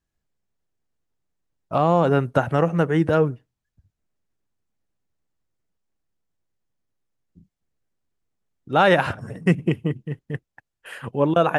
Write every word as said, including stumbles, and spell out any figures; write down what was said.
اه ده انت احنا رحنا بعيد قوي. لا يا عم. والله